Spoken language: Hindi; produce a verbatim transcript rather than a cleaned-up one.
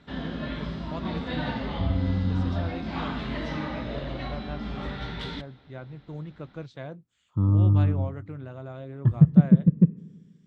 बहुत याद नहीं, टोनी कक्कर शायद, वो भाई ऑटो ट्यून लगा लगा के जो गाता है